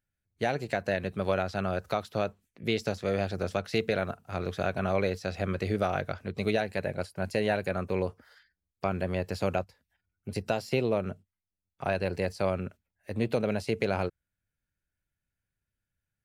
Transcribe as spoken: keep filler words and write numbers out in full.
jälkikäteen nyt me voidaan sanoa, että kaksituhattaviisitoista yhdeksäntoista vaikka Sipilän hallituksen aikana oli itse asiassa hemmetin hyvä aika. Nyt niin kuin jälkikäteen katsotaan, että sen jälkeen on tullut pandemiat ja sodat. Mutta sitten taas silloin ajateltiin, että, se on, että nyt on tämmöinen Sipilän hallitus.